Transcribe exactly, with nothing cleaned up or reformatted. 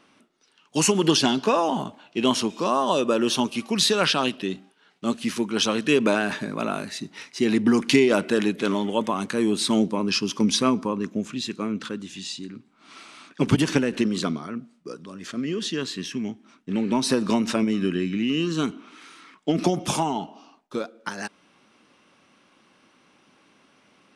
Grosso modo, c'est un corps, et dans ce corps, bah, le sang qui coule, c'est la charité. Donc il faut que la charité, ben voilà, si, si elle est bloquée à tel et tel endroit par un caillot de sang ou par des choses comme ça, ou par des conflits, c'est quand même très difficile. On peut dire qu'elle a été mise à mal, ben, dans les familles aussi assez souvent. Et donc dans cette grande famille de l'Église, on comprend qu'à la